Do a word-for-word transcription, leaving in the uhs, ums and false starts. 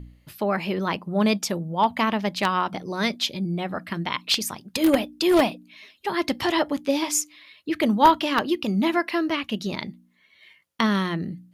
before who like wanted to walk out of a job at lunch and never come back. She's like, do it, do it. You don't have to put up with this. You can walk out. You can never come back again. Um,